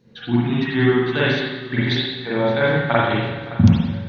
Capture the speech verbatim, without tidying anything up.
would need to be replaced because they were very outdated.